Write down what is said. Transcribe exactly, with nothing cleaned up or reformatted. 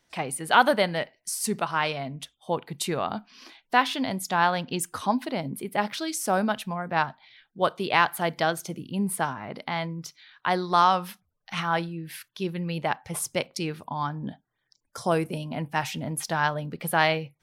cases, other than the super high-end haute couture, fashion and styling is confidence. It's actually so much more about what the outside does to the inside. And I love how you've given me that perspective on clothing and fashion and styling, because I